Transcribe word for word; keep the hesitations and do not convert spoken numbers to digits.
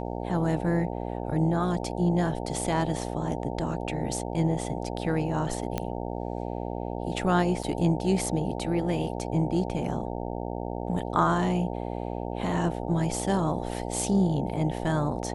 however, are not enough to satisfy the doctor's innocent curiosity. He tries to induce me to relate in detail what I have myself seen and felt